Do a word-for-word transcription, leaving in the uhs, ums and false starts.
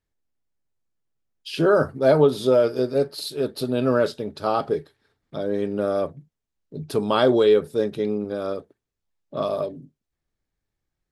Sure, that was uh, that's it's an interesting topic. I mean, uh, to my way of thinking, uh, uh,